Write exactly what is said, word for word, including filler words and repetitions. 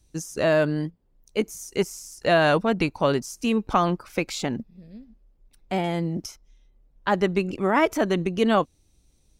it's um it's it's uh what they call it, steampunk fiction. Mm-hmm. And at the be right at the beginning of